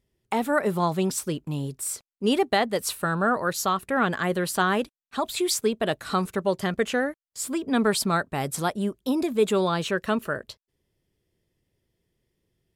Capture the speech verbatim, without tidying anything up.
Ever-evolving sleep needs. Need a bed that's firmer or softer on either side? Helps you sleep at a comfortable temperature? Sleep Number smart beds let you individualize your comfort.